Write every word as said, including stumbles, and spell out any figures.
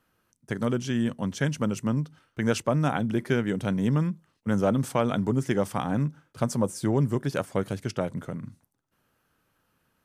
Technology und Change Management bringt er spannende Einblicke, wie Unternehmen und in seinem Fall ein Bundesliga-Verein Transformation wirklich erfolgreich gestalten können.